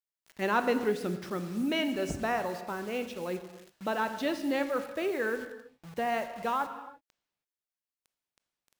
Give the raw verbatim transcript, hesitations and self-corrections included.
And I've been through some tremendous battles financially, but I've just never feared that God